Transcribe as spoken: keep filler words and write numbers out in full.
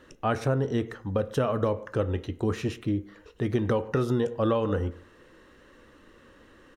آشا نے ایک بچہ اڈاپٹ کرنے کی کوشش کی لیکن ڈاکٹرز نے الاؤ نہیں